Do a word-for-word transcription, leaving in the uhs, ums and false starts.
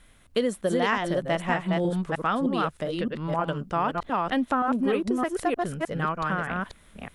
It is the latter that have most profoundly affected modern thought and found greatest acceptance in our time.